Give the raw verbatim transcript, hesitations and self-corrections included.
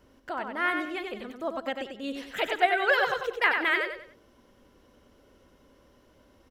ก่อนหน้านี้ยังเห็นทำตัวปกติดีใครจะไปรู้เลยว่าเขาคิดแบบนั้น